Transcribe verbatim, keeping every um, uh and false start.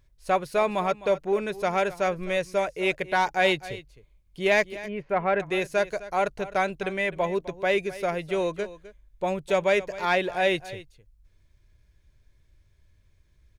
सबसँ महत्वपूर्ण शहरसभमे सँ एकटा अछि, किएक ई शहर देशक अर्थतन्त्रमे बहुत पैघ सहयोग पहुँचबैत आयल अछि।